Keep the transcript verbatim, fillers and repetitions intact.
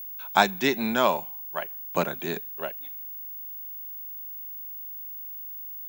I didn't know, right, but I did. Right.